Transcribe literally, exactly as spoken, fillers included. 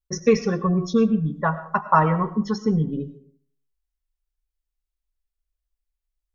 e spesso le condizioni di vita appaiono insostenibili.